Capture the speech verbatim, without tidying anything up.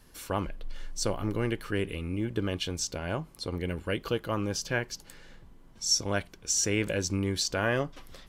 from it. So I'm going to create a new dimension style. So I'm going to right click on this text, select Save as New Style,